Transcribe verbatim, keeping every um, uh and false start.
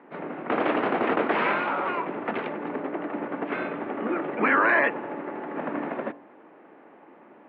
We're in!